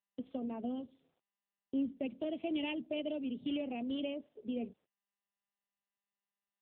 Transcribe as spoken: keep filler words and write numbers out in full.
Zona dos. Inspector General Pedro Virgilio Ramírez, director